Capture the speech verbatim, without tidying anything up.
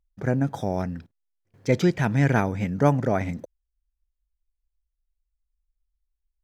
พระนครจะช่วยทำให้เราเห็นร่องรอยแห่ง